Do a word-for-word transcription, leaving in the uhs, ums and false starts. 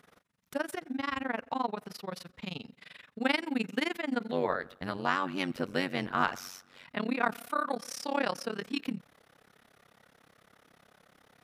Doesn't matter at all what the source of pain. When we live in the Lord and allow him to live in us, and we are fertile soil so that he can